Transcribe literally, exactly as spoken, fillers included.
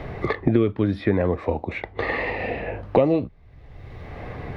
di dove posizioniamo il focus. Quando